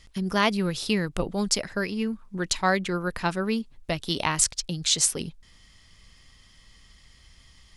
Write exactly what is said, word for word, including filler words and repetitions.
"I'm glad you are here, but won't it hurt you, retard your recovery?" Becky asked anxiously.